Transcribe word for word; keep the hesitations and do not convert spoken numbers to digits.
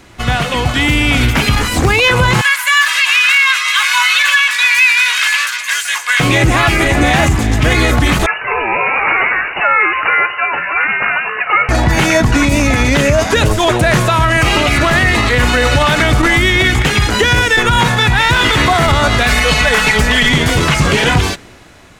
Melody. Swinging with myself here, I want you and me. Bringing happiness, bringing people. Discotheques are in full swing, everyone agrees. Get it off and have fun, that's the place to be. Get up.